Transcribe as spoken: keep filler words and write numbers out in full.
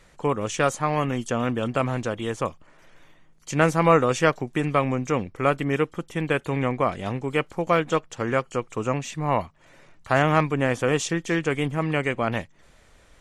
고 러시아 상원의장을 면담한 자리에서 지난 삼월 러시아 국빈 방문 중 블라디미르 푸틴 대통령과 양국의 포괄적 전략적 조정 심화와 다양한 분야에서의 실질적인 협력에 관해